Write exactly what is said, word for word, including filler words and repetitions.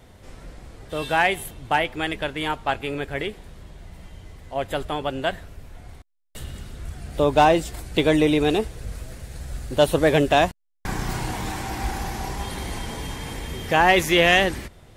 तो guys bike मैंने कर दी यहाँ पार्किंग में खड़ी और चलता हूँ अंदर। तो गाइस टिकट ले ली मैंने, दस रुपये घंटा है। गाइस ये है